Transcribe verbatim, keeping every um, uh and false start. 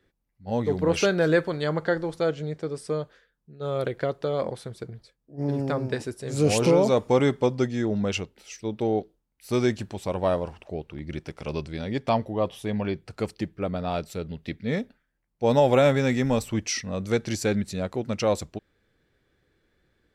Мога То просто е нелепо, няма как да оставят жените да са на реката осем седмици. Или там десет седмици. Защо? Може за първи път да ги умешат, защото съдейки по Survivor, от колото игрите крадат винаги, там когато са имали такъв тип племена, ето са еднотипни, по едно време винаги има свич на две-три седмици някъде, отначало се